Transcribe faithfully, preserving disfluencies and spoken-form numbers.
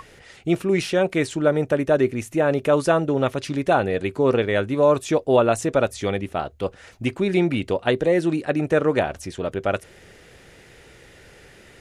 Influisce anche sulla mentalità dei cristiani, causando una facilità nel ricorrere al divorzio o alla separazione di fatto. Di qui l'invito ai presuli ad interrogarsi sulla preparazione